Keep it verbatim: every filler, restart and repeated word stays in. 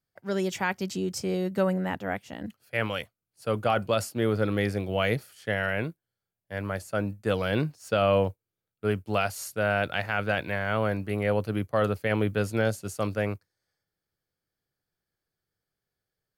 really attracted you to going in that direction? Family. So God blessed me with an amazing wife, Sharon, and my son, Dylan. So really blessed that I have that now, and being able to be part of the family business is something